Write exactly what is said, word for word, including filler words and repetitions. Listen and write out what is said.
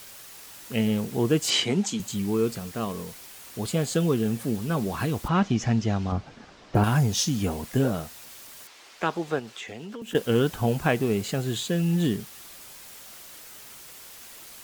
嗯，我的前几集我有讲到了，我现在身为人父，那我还有 party 参加吗？答案是有的，大部分全都是儿童派对，像是生日。